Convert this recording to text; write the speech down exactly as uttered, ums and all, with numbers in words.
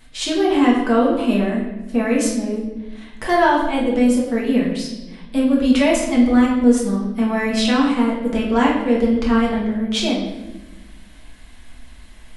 She would have golden hair, very smooth, cut off at the base of her ears, and would be dressed in black muslin and wear a straw hat with a black ribbon tied under her chin.